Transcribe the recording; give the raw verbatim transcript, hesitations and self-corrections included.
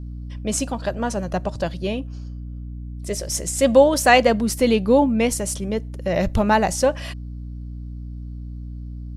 Mais si concrètement, ça ne t'apporte rien, c'est ça. C'est, c'est beau, ça aide à booster l'ego, mais ça se limite euh, pas mal à ça.